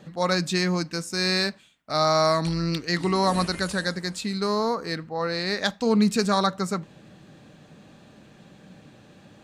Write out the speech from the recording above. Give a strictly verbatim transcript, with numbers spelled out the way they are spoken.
পরে যে হইতেছে এগুলো আমাদের কাছে আগে থেকে ছিল। এরপরে এত নিচে যাওয়া লাগতেছে।